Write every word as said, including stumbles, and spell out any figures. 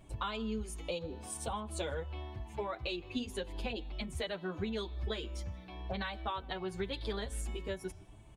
I used a saucer for a piece of cake instead of a real plate. And I thought that was ridiculous because